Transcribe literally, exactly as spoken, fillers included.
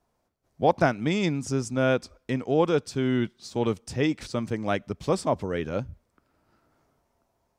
What that means is that in order to sort of take something like the plus operator,